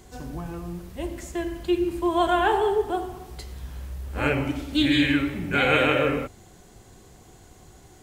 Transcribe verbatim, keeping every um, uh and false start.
Well, excepting for Albert, and he'll never